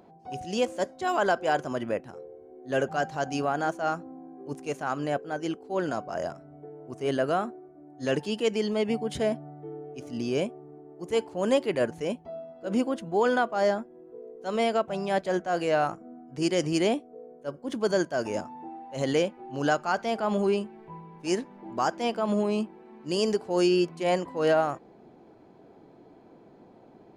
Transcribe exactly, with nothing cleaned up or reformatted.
इसलिए सच्चा वाला प्यार समझ बैठा। लड़का था दीवाना सा, उसके सामने अपना दिल खोल ना पाया। उसे लगा लड़की के दिल में भी कुछ है, इसलिए उसे खोने के डर से कभी कुछ बोल ना पाया। समय का पहिया चलता गया, धीरे धीरे सब कुछ बदलता गया। पहले मुलाकातें कम हुई, फिर बातें कम हुई, नींद खोई, चैन खोया।